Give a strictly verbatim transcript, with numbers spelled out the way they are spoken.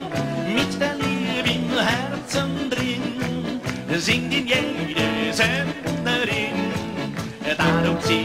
Mitt liv in Herzen drin, singt in jedes Herz drin, darum zieh